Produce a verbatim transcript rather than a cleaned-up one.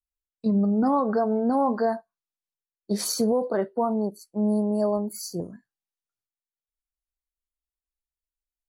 и много-много, и всего припомнить не имел он силы.